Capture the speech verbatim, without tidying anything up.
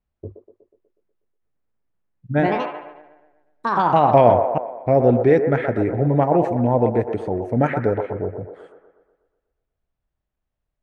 ما اه اه هذا البيت ما حدا، هم معروف انه هذا البيت بخوف، فما حدا راح يروحه.